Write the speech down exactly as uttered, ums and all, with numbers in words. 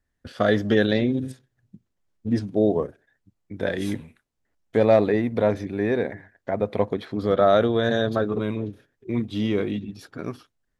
Faz Belém, Lisboa. Daí, pela lei brasileira, cada troca de fuso horário é mais ou menos um dia aí de descanso.